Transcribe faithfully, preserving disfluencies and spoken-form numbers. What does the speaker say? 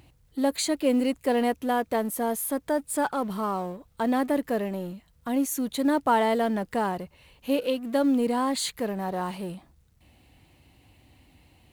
लक्ष केंद्रित करण्यातला त्यांचा सततचा अभाव, अनादर करणे आणि सूचना पाळायला नकार हे एकदम निराश करणारं आहे.